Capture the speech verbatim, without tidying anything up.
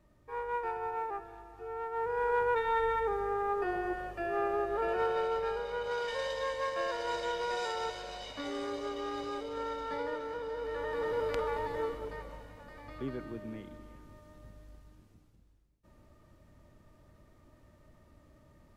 Leave it with me.